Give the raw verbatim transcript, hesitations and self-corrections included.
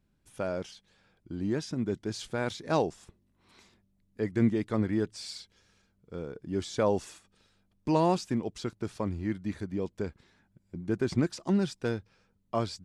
vers lees en dit is vers elf. Ek dink jy kan reeds uh, jouself plaas ten opsigte van hierdie gedeelte. Dit is niks anders te as